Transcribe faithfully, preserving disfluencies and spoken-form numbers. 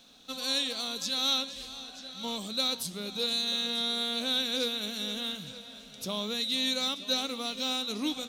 ای اجل مهلت بده تا بگیرم در بغل رو